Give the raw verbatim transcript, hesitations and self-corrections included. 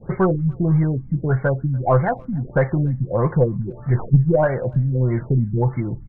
For Elysium here with Super Selfies, I was actually expecting, okay, the C G I apparently is pretty bulky.